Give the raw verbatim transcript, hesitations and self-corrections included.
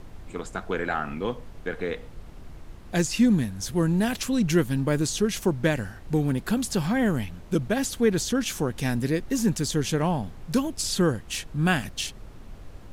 che lo sta querelando, perché as humans, we're naturally driven by the search for better. But when it comes to hiring, the best way to search for a candidate isn't to search at all. Don't search, match